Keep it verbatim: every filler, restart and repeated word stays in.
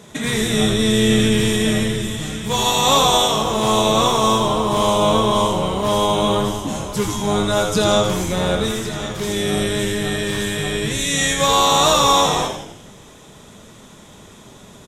تو خونتم غریبی